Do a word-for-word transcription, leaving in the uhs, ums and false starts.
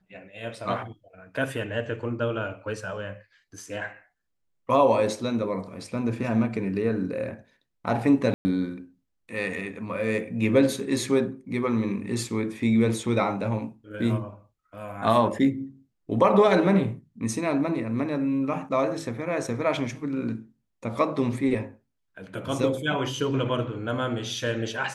يعني هي بصراحه اه كافيه ان هي تكون دوله كويسه قوي يعني للسياحه. اه وايسلندا برضه، ايسلندا فيها اماكن اللي هي ال- عارف انت آه، آه، جبال س- اسود، جبل من اسود، في جبال سود عندهم في. اه اه عارف. اه في. وبرضه بقى المانيا، نسينا المانيا. المانيا الواحد لو عايز يسافرها يسافرها عشان يشوف التقدم فيها. التقدم بالذات. فيها والشغل برضو، انما مش مش احسن